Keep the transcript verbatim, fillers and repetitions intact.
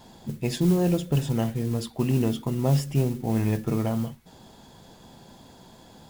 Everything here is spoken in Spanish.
Es uno de los personajes masculinos con más tiempo en el programa.